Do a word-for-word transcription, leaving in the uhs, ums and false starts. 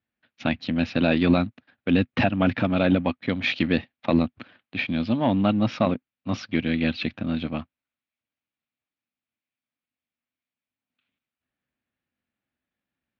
Sanki mesela yılan böyle termal kamerayla bakıyormuş gibi falan düşünüyoruz ama onlar nasıl nasıl görüyor gerçekten acaba?